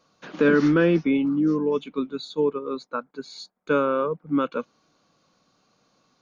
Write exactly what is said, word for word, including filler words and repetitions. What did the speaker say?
There may be neurological disorders that disturb motor.